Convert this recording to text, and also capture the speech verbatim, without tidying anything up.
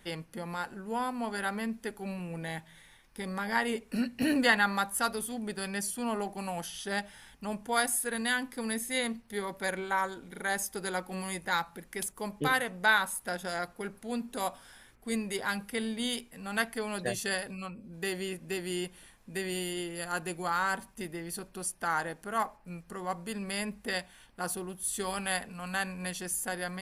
esempio, ma l'uomo veramente comune che magari viene ammazzato subito e nessuno lo conosce, non può essere neanche un esempio per la- il resto della comunità, perché scompare e basta, cioè a quel punto, quindi anche lì non è che uno Certo. dice non- devi, devi, devi adeguarti, devi sottostare, però mh, probabilmente la soluzione non è necessariamente